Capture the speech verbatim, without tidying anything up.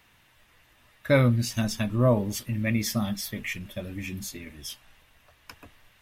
Combs has had roles in many science fiction television series.